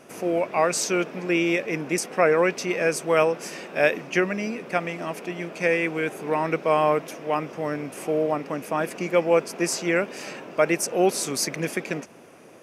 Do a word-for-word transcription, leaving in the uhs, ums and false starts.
for are certainly in this priority as well. Uh, Germany coming after U K with around about one point four, one point five gigawatts this year, but it's also significant.